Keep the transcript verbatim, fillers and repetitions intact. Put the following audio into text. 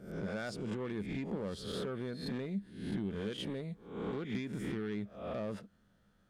The vast majority of people are subservient to me, to enrich me, would be the theory of